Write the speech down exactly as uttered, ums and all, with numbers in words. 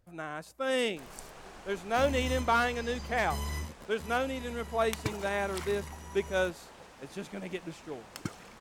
nice things. There's no need in buying a new couch. There's no need in replacing that or this because it's just going to get destroyed.